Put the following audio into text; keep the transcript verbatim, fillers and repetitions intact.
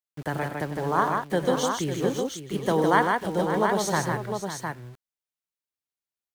planta rectangular de dos pisos i teulat a doble vessant.